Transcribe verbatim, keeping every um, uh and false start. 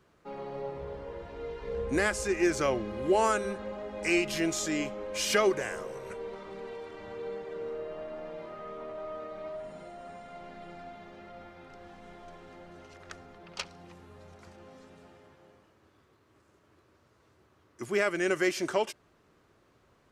NASA is a one-agency showdown. If we have an innovation culture,